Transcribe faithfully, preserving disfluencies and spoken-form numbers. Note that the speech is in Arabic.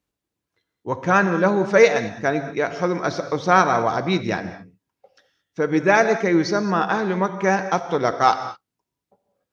وكانوا له فيئا، كان يأخذهم أسارى وعبيد يعني، فبذلك يسمى أهل مكة الطلقاء.